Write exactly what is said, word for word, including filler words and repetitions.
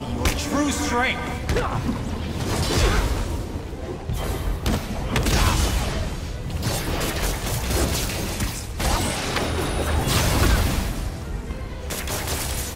Your true strength.